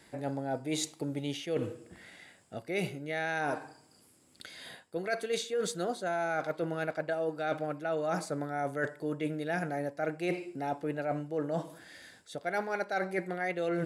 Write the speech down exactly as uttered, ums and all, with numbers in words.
nga mga best combination. Okay, nya congratulations no sa katong mga nakadaog gapong adlaw sa mga vert coding nila na na target na apoy na rambol no. So kanang mga na target mga idol